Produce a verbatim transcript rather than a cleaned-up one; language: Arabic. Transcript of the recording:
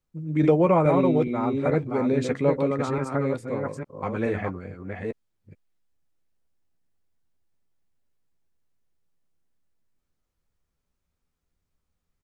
بيدوروا على ال... على الحاجات بقى اللي هي شكلها كويس، عشان عايز حاجه يا اسطى عمليه حلوه يعني، وناحيه.